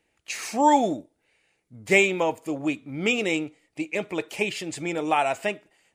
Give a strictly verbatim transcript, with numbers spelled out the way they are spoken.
true game of the week, meaning the implications mean a lot. I think